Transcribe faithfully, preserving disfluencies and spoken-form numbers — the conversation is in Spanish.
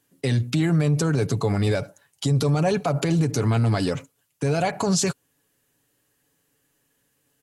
el peer mentor de tu comunidad, quien tomará el papel de tu hermano mayor. Te dará consejos